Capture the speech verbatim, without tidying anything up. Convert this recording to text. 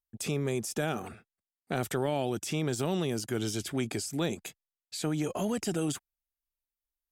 teammates down. After all, a team is only as good as its weakest link, so you owe it to those